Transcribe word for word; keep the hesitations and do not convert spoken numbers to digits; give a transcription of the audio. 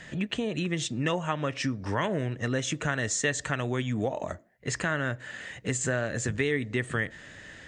you can't even know how much you've grown unless you kind of assess kind of where you are. It's kind of, it's a, it's a very different